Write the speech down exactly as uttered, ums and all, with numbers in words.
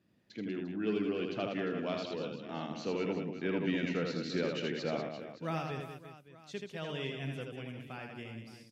It's going to be a really, really tough year in Westwood, um, so it'll it'll be interesting to see how it shakes out. Rob, if Chip Kelly ends up winning five games,